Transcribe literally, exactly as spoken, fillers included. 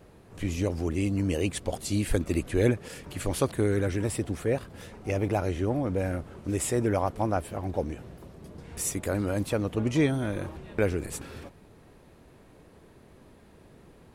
Plusieurs volets numériques, sportifs, intellectuels, qui font en sorte que la jeunesse sait tout faire. Et avec la région, eh ben, on essaie de leur apprendre à faire encore mieux. C'est quand même un tiers de notre budget, hein, la jeunesse.